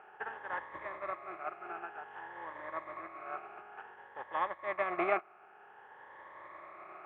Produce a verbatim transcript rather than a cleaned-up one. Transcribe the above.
कराची के अंदर अपना घर बनाना चाहता हूँ और मेरा बजट इस्लाम स्टेट इंडिया